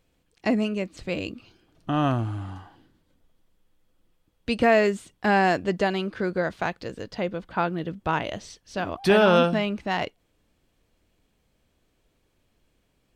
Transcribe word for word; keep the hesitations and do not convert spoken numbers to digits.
I think it's fake. Ah. Uh. Because uh, the Dunning-Kruger effect is a type of cognitive bias. So Duh. I don't think that...